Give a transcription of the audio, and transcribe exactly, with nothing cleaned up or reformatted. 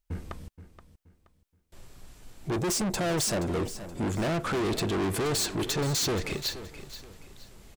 With this entire assembly, you've now created a reverse return circuit.